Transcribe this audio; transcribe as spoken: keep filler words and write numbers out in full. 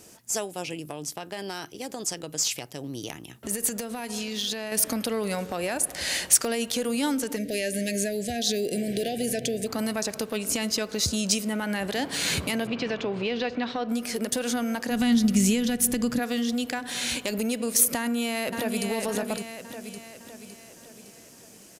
Zauważyli Volkswagena jadącego bez świateł mijania. Zdecydowali, że skontrolują pojazd. Z kolei kierujący tym pojazdem, jak zauważył mundurowy, zaczął wykonywać, jak to policjanci określili, dziwne manewry. Mianowicie zaczął wjeżdżać na chodnik, przepraszam, na krawężnik, zjeżdżać z tego krawężnika, jakby nie był w stanie prawidłowo zaparkować.